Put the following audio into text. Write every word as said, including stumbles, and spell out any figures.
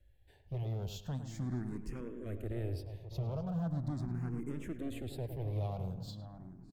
You know, you're a straight shooter, you tell it like it is. So what I'm going to have you do is I'm going to have you introduce yourself for the audience.